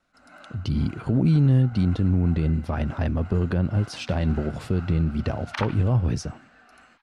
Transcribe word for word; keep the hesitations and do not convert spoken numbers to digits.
Die Ruine diente nun den Weinheimer Bürgern als Steinbruch für den Wiederaufbau ihrer Häuser.